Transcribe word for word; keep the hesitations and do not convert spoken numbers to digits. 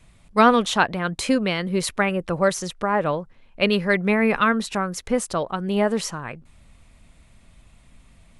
Ronald shot down two men who sprang at the horse's bridle, and he heard Mary Armstrong's pistol on the other side.